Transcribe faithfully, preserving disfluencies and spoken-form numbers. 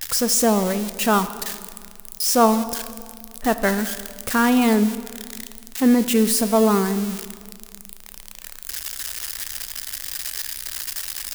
So celery chopped, salt, pepper, cayenne, and the juice of a lime.